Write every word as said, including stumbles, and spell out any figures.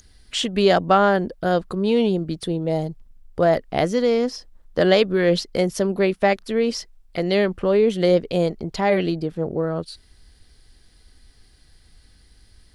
should be a bond of communion between men. But as it is, the laborers in some great factories and their employers live in entirely different worlds.